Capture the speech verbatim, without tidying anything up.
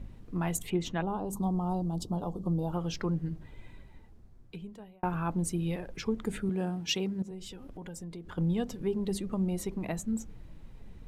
Meist viel schneller als normal, manchmal auch über mehrere Stunden. Hinterher haben sie Schuldgefühle, schämen sich oder sind deprimiert wegen des übermäßigen Essens.